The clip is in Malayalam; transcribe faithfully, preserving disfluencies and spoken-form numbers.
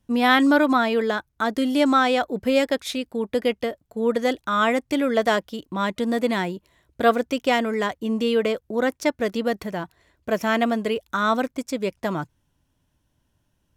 മ്യാൻമറുമായുള്ള അതുല്യമായ ഉഭയകക്ഷി കൂട്ടുകെട്ട് കൂടുതൽ ആഴത്തിലുള്ളതാക്കി മാറ്റുന്നതിനായി പ്രവർത്തിക്കാനുള്ള ഇന്ത്യയുടെ ഉറച്ച പ്രതിബദ്ധത പ്രധാനമന്ത്രി ആവർത്തിച്ച് വ്യക്തമാക്കി.